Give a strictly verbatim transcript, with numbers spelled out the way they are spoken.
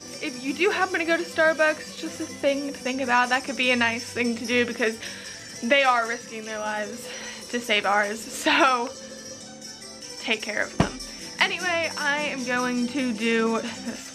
If you do happen to go to Starbucks, just a thing to think about. That could be a nice thing to do because they are risking their lives to save ours. So take care of them. Anyway, I am going to do this